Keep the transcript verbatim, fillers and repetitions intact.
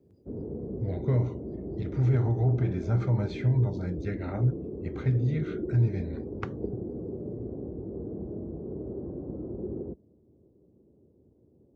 Ou encore, il pouvait regrouper des informations dans un diagramme et prédire un événement.